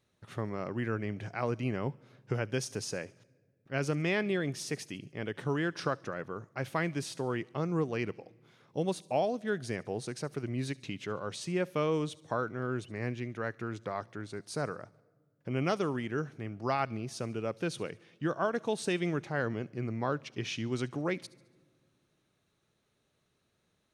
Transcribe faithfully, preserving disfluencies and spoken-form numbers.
from a reader named Aladino, who had this to say. As a man nearing sixty and a career truck driver, I find this story unrelatable. Almost all of your examples, except for the music teacher, are C F Os, partners, managing directors, doctors, et cetera. And another reader named Rodney summed it up this way. Your article Saving Retirement in the March issue was a great